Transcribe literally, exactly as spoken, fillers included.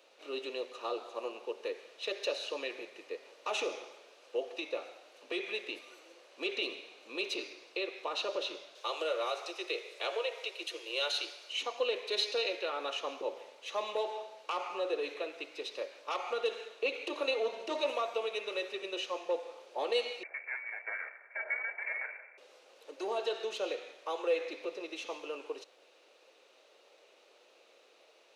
প্রয়োজনীয় খাল খনন করতে স্বেচ্ছাশ্রমের ভিত্তিতে। আসুন বক্তৃতা, বিবৃতি, মিটিং, মিছিল এর পাশাপাশি আমরা রাজনীতিতে এমন একটি কিছু নিয়ে আসি, সকলের চেষ্টায় এটা আনা সম্ভব সম্ভব আপনাদের ঐকান্তিক চেষ্টায়, আপনাদের একটুখানি উদ্যোগের মাধ্যমে কিন্তু নেতৃবৃন্দ সম্ভব অনেক। দু হাজার দু সালে আমরা একটি প্রতিনিধি সম্মেলন করেছি।